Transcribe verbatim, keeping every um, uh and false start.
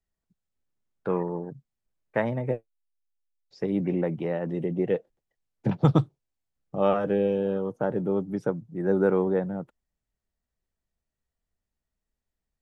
तो कहीं ना कहीं सही दिल लग गया है धीरे धीरे। और वो सारे दोस्त भी सब इधर उधर हो गए ना।